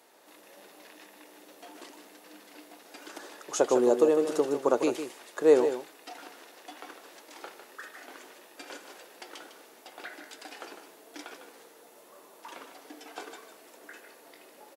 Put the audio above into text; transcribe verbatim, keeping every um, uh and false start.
O sea que obligatoriamente tengo que ir por aquí, creo.